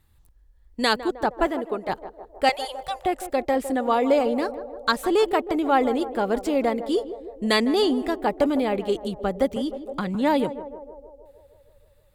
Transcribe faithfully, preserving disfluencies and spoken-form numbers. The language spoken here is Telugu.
నాకు తప్పదనుకుంటా, కానీ ఇన్కమ్ టాక్స్ కట్టాల్సిన వాళ్ళే అయినా అసలే కట్టని వాళ్ళని కవర్ చేయడానికి నన్నే ఇంకా కట్టమని అడిగే ఈ పద్ధతి అన్యాయం.